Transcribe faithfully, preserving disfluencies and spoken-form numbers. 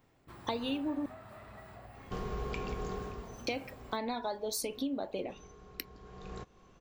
Haiei buruz Ana Galdosekin batera.